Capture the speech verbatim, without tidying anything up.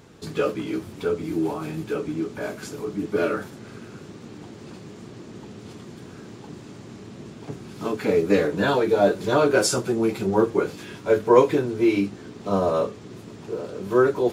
W, W Y, and W X. That would be better. Okay, there. Now we got. Now I've got something we can work with. I've broken the uh, uh, vertical